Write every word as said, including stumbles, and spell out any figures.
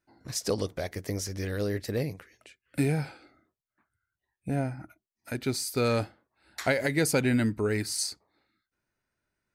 I still look back at things I did earlier today and cringe. Yeah. Yeah. I just, uh, I, I guess I didn't embrace